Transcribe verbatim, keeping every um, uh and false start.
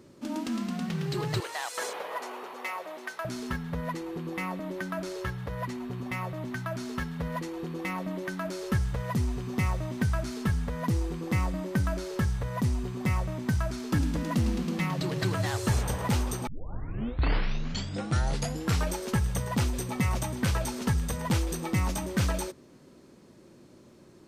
Do it, do it now.